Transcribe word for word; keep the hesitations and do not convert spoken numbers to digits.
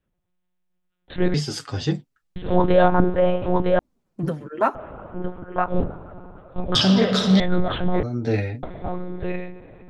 트래비스 스캇이? 모대한데 모대 너 몰라? 몰라. 칸예 칸예는 하는데